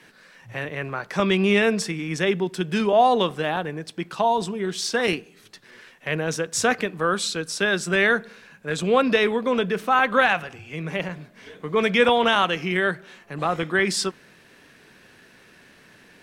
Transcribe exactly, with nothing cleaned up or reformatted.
And, and my coming ins, He's able to do all of that, and it's because we are saved. And as that second verse, it says there, there's one day we're going to defy gravity, amen. We're going to get on out of here, and by the grace of